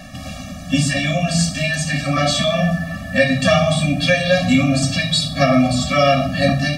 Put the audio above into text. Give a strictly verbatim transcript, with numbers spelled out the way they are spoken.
Dice unos de esta información, editamos un trailer y unos clips para mostrar gente